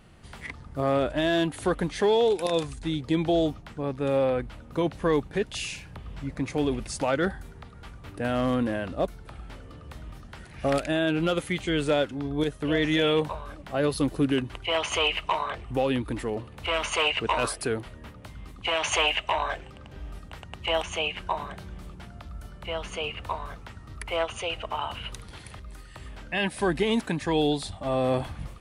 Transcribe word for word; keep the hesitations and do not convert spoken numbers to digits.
Uh, and for control of the gimbal, uh, the GoPro pitch, you control it with the slider, down and up. Uh, and another feature is that with the radio, I also included fail-safe on volume control fail-safe with on. S two. Fail-safe on. Fail-safe on. Fail-safe on. Fail-safe off. And for gain controls, uh,